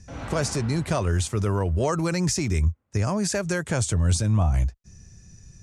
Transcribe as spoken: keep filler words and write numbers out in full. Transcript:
Quested new colors for their award-winning seating, they always have their customers in mind.